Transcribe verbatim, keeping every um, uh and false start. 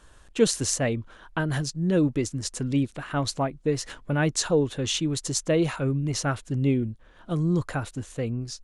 Just the same, Anne has no business to leave the house like this when I told her she was to stay home this afternoon and look after things.